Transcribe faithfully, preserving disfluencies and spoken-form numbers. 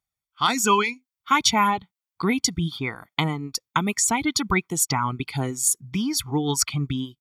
Hi, Zoe. Hi, Chad. Great to be here, and I'm excited to break this down because these rules can be